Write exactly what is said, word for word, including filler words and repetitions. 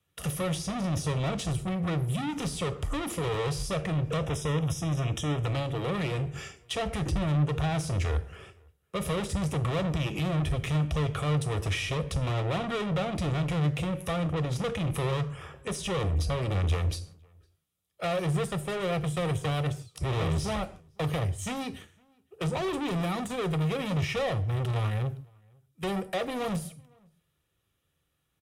the first season so much as we review the superfluous second episode of season two of The Mandalorian, chapter ten, The Passenger. But first, he's the grumpy ant who can't play cards worth a shit to my wandering bounty hunter who can't find what he's looking for. It's James. How are you doing, James? Uh, is this a filler episode of Status? It is. Not, okay, see, as long as we announce it at the beginning of the show, Mandalorian, then everyone's